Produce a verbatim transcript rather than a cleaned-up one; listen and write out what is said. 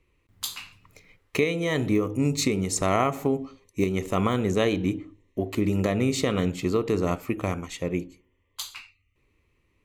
Kenya ndiyo nchi yenye sarafu yenye thamani zaidi ukilinganisha na nchi zote za Afrika ya Mashariki.